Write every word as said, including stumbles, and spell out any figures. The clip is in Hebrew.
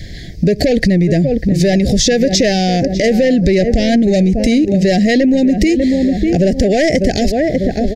בכל קנה מידה. ואני חושבת שהאבל ביפן הוא אמיתי, וההלם הוא אמיתי, אבל אתה רואה את האף...